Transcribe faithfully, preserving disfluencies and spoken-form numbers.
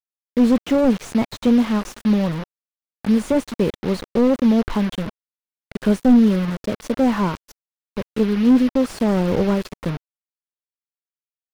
It was a joy snatched in the house of mourning, and the zest of it was all the more pungent, because they knew in the depths of their hearts that irremovable sorrow awaited them.